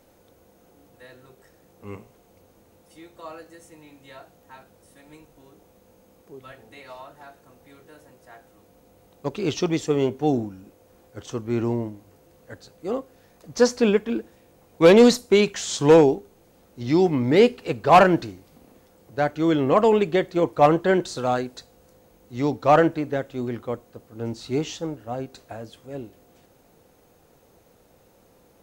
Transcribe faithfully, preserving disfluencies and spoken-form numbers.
their look. Mm. Few colleges in India have swimming pool, pool, but they all have computers and chat room. Okay, it should be swimming pool, it should be room, it's, you know, just a little. When you speak slow, you make a guarantee that you will not only get your contents right, you guarantee that you will get the pronunciation right as well.